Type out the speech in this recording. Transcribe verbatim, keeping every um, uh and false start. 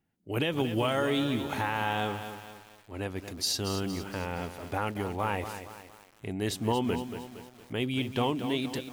Whatever worry you have, whatever concern you have about your life in this moment, maybe you don't need to